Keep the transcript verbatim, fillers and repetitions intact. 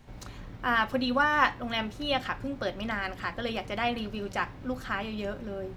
อ่าพอดีว่าโรงแรมพี่อะค่ะเพิ่งเปิดไม่นานค่ะก็เลยอยากจะได้รีวิวจากลูกค้าเยอะๆเลย